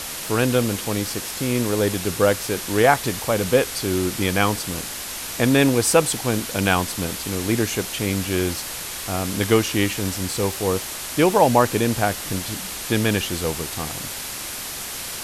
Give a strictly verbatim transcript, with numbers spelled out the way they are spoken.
referendum in twenty sixteen related to Brexit reacted quite a bit to the announcement. And then with subsequent announcements, you know, leadership changes, um, negotiations and so forth, the overall market impact diminishes over time.